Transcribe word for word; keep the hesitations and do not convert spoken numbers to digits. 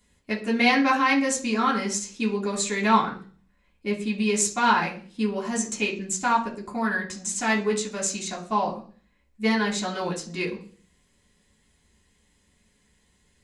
If the man behind us be honest, he will go straight on. If he be a spy, he will hesitate and stop at the corner to decide which of us he shall follow. Then I shall know what to do.